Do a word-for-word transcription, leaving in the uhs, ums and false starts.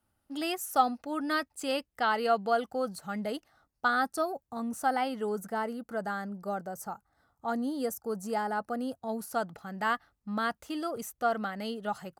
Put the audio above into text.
ले सम्पूर्ण चेक कार्यबलको झन्डै पाँचौँ अंशलाई रोजगारी प्रदान गर्दछ अनि यसको ज्याला पनि औसतभन्दा माथिल्लो स्तरमा नै रहेको